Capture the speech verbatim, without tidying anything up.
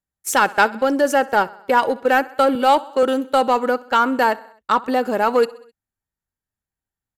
साताक बंद जाता त्या उपरांत तो लॉक करून तो बाबडो कामदार आपल्या घरा वयत